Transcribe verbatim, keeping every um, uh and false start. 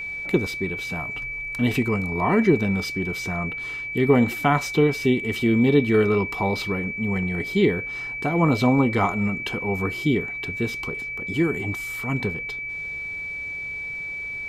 to the speed of sound. And if you're going larger than the speed of sound, you're going faster. See, if you emitted your little pulse right when you're here, that one has only gotten to over here, to this place, but you're in front of it.